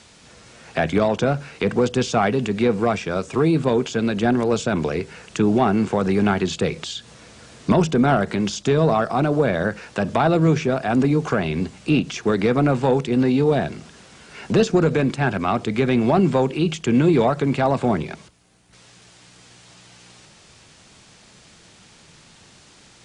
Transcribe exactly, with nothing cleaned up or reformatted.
At Yalta, it was decided to give Russia three votes in the General Assembly to one for the United States. Most Americans still are unaware that Belarusia and the Ukraine each were given a vote in the U N. This would have been tantamount to giving one vote each to New York and California.